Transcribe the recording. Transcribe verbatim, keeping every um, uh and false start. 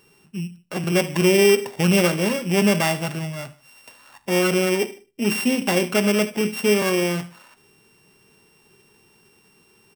मतलब ग्रो होने वाले हैं वो मैं बाय कर लूँगा। और उसी टाइप का मतलब कुछ